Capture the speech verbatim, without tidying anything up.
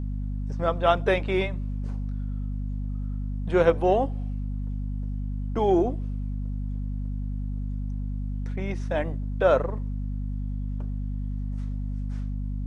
इसमें हम जानते हैं कि जो है वो टू थ्री सेंटर